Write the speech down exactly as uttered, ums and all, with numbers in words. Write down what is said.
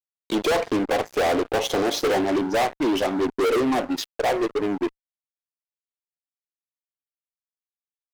I giochi imparziali possono essere analizzati usando il teorema di Sprague-Grundy.